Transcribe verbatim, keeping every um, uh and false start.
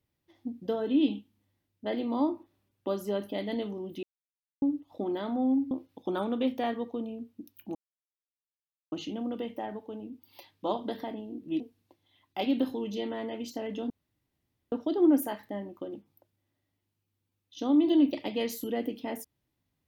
داری، ولی ما با زیاد کردن ورودی خونمون خونمون رو بهتر بکنیم، ماشینمون رو بهتر بکنیم، باغ بخریم. اگه به خروجی معنویش توجه خودمون رو سخت‌تر میکنیم. شما میدونید که اگر صورت کسب